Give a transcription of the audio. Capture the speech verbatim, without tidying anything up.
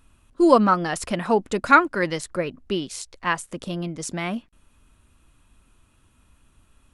"Who among us can hope to conquer this great beast?" asked the king in dismay.